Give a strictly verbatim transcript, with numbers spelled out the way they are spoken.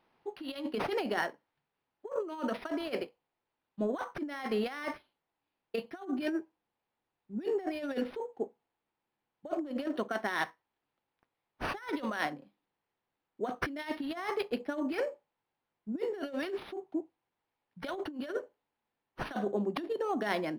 hukiyanke Sénégal ɓurnoɗo fadeede mo wattinaade yaade e kawgel windanewel fukko bongo ngel to Qatar. Sadio Mané wattinaaki yaade e kawgel windanewel fukko jawtungel sabu omo jogino gañal.